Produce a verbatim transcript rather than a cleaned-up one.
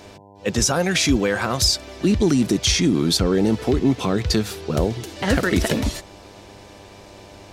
At Designer Shoe Warehouse, we believe that shoes are an important part of, well, everything. everything.